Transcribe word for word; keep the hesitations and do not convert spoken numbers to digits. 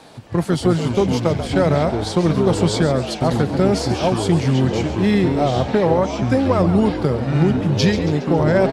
Professores de todo o estado do Ceará, sobretudo associados à FETANSE, ao Sindiúti e à A P O, que tem uma luta muito digna e correta